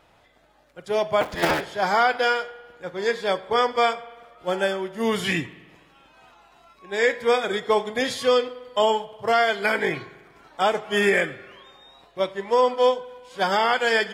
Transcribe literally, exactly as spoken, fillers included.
Watawapatia shahada ya kuonyesha kwamba wana ujuzi. Inaitwa Recognition of Prior Learning, R P L. Kwa kimombo, shahada ya